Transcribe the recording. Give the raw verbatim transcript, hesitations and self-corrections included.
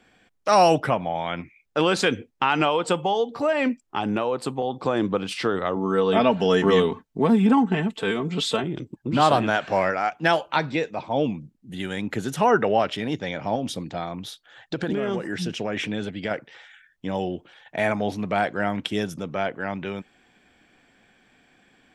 Oh, come on. Listen, I know it's a bold claim. I know it's a bold claim, but it's true. I really, I don't believe really, you. Well, you don't have to. I'm just saying. I'm just Not saying. on that part. I, now, I get the home viewing because it's hard to watch anything at home sometimes, depending yeah. on what your situation is. If you got, you know, animals in the background, kids in the background doing.